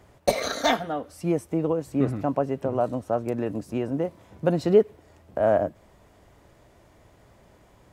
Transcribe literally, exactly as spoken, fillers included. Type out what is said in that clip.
анау съезд дейді ғой, съезд композиторлардың, сазгерлердің съезінде бірінші рет